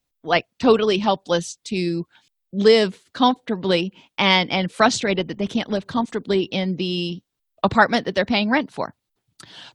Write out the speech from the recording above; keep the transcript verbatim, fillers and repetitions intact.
like totally helpless to live comfortably and and frustrated that they can't live comfortably in the apartment that they're paying rent for.